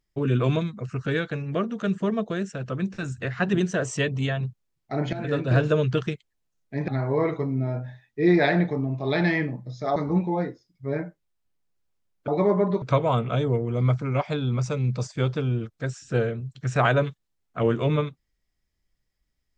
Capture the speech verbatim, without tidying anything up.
اول الامم الافريقيه كان برضو كان فورمه كويسه. طب انت إز- حد بينسى الاساسيات دي يعني؟ انا مش عارف ده يعني ده- انت هل ده منطقي؟ انت انا بقول كنا ايه يا عيني، كنا مطلعين عينه بس كان جون كويس، فاهم. وجابها برضو. طبعا ايوه. ولما في راح ال- مثلا تصفيات الكاس، كاس العالم او الامم،